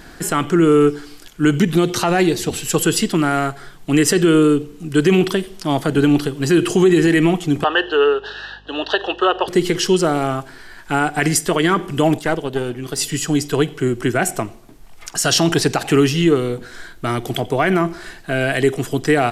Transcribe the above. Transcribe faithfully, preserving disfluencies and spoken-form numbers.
C'est un peu le, le but de notre travail sur, sur ce site. On, a, on essaie de, de démontrer, enfin de démontrer, on essaie de trouver des éléments qui nous permettent de, de montrer qu'on peut apporter quelque chose à, à, à l'historien dans le cadre d'une restitution historique plus, plus vaste. Sachant que cette archéologie euh, ben, contemporaine, hein, euh, elle est confrontée à